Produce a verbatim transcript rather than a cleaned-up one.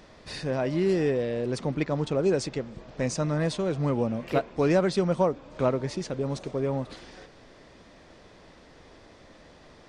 Allí eh, les complica mucho la vida, así que pensando en eso es muy bueno. Cla- ¿Podría haber sido mejor? Claro que sí, sabíamos que podíamos